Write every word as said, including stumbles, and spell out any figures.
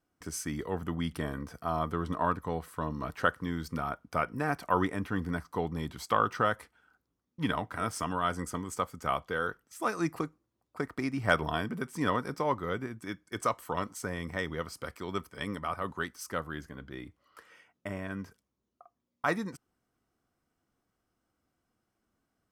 to see over the weekend. Uh, there was an article from uh, trek news dot net. Are we entering the next golden age of Star Trek? You know, kind of summarizing some of the stuff that's out there. Slightly click, clickbaity headline, but it's, you know, it, it's all good. It, it, it's up front saying, hey, we have a speculative thing about how great Discovery is going to be. And I didn't